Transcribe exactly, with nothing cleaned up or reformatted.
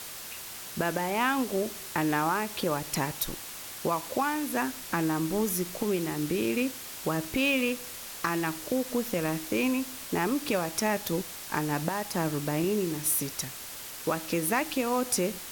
Baba yangu ana wake watatu. Wa kwanza ana mbuzi kumi na mbili, wa pili ana kuku thelathini na mke wa tatu ana bata arobaini na sita. Wake zake wote